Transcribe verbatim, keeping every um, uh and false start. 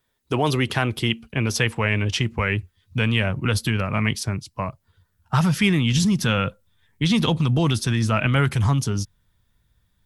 the ones we can keep in a safe way, in a cheap way, then yeah, let's do that. That makes sense. But I have a feeling you just need to, you just need to open the borders to these like American hunters.